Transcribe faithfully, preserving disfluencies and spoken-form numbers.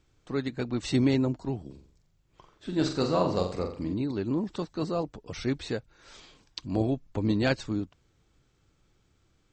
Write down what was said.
вроде как бы в семейном кругу. Сегодня сказал, завтра отменил. Или, ну, что сказал, ошибся. Могу поменять свою